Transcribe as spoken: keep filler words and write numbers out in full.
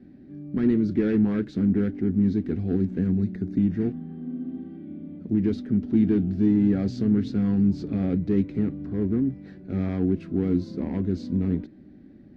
My name is Gary Marks. I'm Director of Music at Holy Family Cathedral. We just completed the uh, Summer Sounds uh, Day Camp program, uh, which was August ninth.